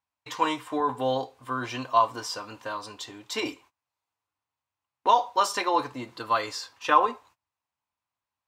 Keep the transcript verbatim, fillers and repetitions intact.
twenty-four volt version of the seven thousand two T. Well, let's take a look at the device, shall we?